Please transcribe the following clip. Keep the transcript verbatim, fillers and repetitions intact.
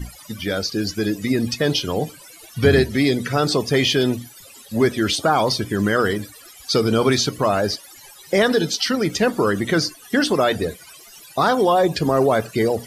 suggest is that it be intentional, that it be in consultation with your spouse if you're married, so that nobody's surprised, and that it's truly temporary. Because here's what I did. I lied to my wife, Gail,